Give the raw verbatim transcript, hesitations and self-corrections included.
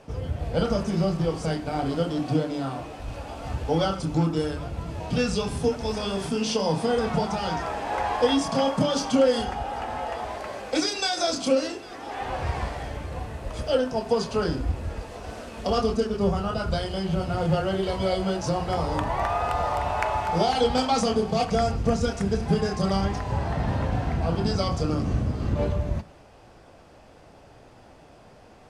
A lot of things just be upside down, you don't need to do anyhow. But we have to go there. Place your focus on your future, very important. It's compulsory. Is it necessary? Very compulsory. I'm about to take you to another dimension now. If you're ready, let me make some now. Well, the members of the band present in this building tonight, I'll be this afternoon.